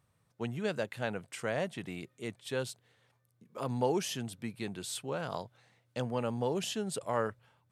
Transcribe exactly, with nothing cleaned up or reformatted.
When you have that kind of tragedy, it just, emotions begin to swell. And when emotions are